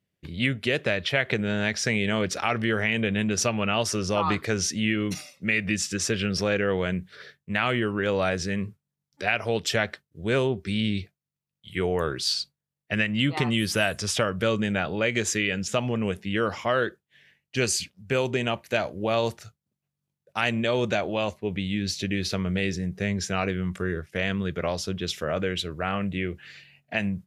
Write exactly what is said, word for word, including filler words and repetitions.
you get that check, and the next thing you know, it's out of your hand and into someone else's, all because you made these decisions later, when now you're realizing that whole check will be yours. And then you yes. can use that to start building that legacy, and someone with your heart just building up that wealth. I know that wealth will be used to do some amazing things, not even for your family, but also just for others around you. And